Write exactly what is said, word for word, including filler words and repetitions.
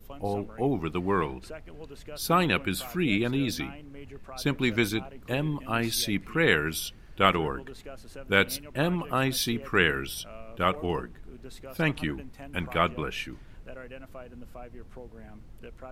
all over the world. Sign up is free and easy. Simply visit M I C prayers dot org. That's M I C prayers dot org. Thank you, and God bless you. That are identified in the five-year program.